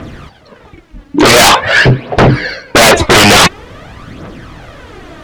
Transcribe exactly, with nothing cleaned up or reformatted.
Yeah, that's pretty nice.